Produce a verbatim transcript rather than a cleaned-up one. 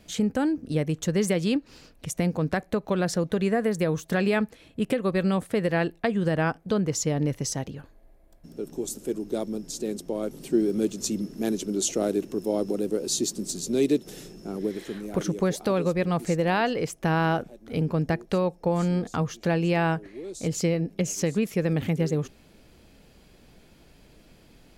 Washington y ha dicho desde allí que está en contacto con las autoridades de Australia y que el Gobierno federal ayudará donde sea necesario. But of course the federal government stands by through Emergency Management Australia to provide whatever assistance is needed, uh, whether from the Por supuesto, el Gobierno federal está en contacto con Australia, el, el Servicio de Emergencias de Australia.